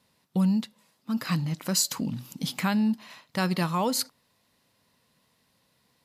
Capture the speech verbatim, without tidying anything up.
und man kann etwas tun. Ich kann da wieder raus